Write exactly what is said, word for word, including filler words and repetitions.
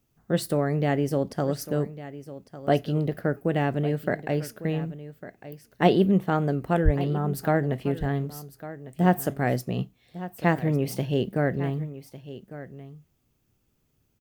Restoring Daddy's old telescope, Daddy's old telescope. Biking to Kirkwood Avenue for Kirkwood ice cream. Avenue for ice cream. I even found them puttering I in Mom's garden a few times. Garden a few that times. surprised me. That surprised Catherine me. used to hate gardening. Catherine used to hate gardening.